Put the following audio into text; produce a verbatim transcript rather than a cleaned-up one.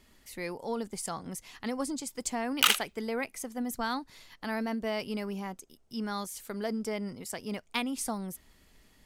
through all of the songs, and it wasn't just the tone, it was like the lyrics of them as well. And I remember, you know, we had emails from London, it was like, you know, any songs